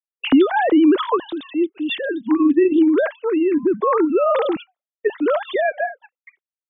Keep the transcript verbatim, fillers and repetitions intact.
پیاده مخصوصی پیش از ورود این وسایل به بازار اصلاح کردند.